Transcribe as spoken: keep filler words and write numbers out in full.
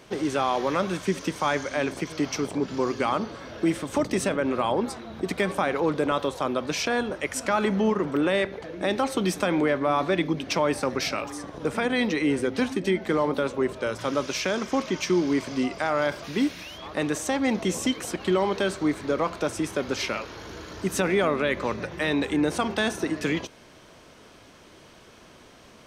It's a one fifty-five L fifty-two smoothbore gun with forty-seven rounds. It can fire all the NATO standard shell, Excalibur, V L E P, and also this time we have a very good choice of shells. The fire range is thirty-three kilometers with the standard shell, forty-two with the R F B, and seventy-six kilometers with the rocket assisted shell. It's a real record, and in some tests it reached